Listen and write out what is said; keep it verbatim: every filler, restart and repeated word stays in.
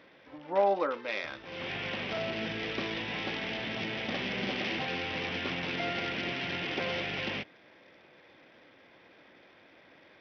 Roller Man.